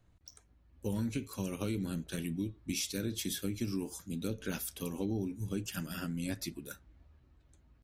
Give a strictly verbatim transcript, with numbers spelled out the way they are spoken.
با آنکه کارهای مهمتری بود، بیشتر چیزهایی که رخ میداد رفتارها و الگوهای کم اهمیتی بودند.